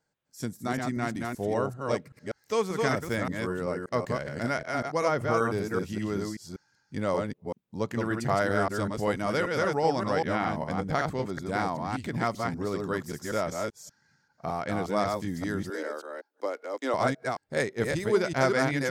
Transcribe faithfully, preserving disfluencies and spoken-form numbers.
since nineteen ninety-four. Like those are the kind of things where you're like, okay. And, I, and what I've heard is that he was, you know, looking to retire at some point. Now they're they're rolling right now, and the Pac twelve is down. He can have some really great success uh, in his last few years there. But uh, you know, I hey, if he would have any